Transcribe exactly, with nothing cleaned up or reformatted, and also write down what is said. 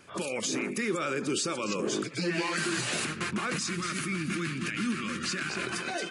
positiva de tus sábados. Máxima cincuenta y uno Chat.